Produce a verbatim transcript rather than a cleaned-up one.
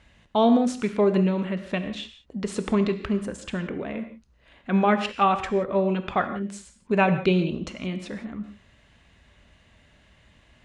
Almost before the gnome had finished, the disappointed princess turned away and marched off to her own apartments without deigning to answer him.